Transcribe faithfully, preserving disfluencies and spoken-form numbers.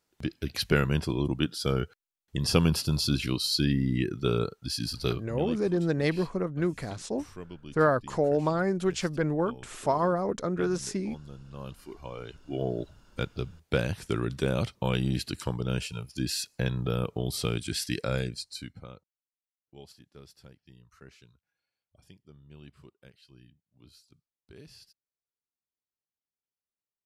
experimental a little bit. So in some instances, you'll see the, this is the... Know that in the neighborhood of Newcastle, there are coal mines which have been worked far out under the sea. On the nine-foot-high wall at the back, the redoubt, I used a combination of this and uh, also just the Aves two-part. Whilst it does take the impression, I think the milliput actually was the best.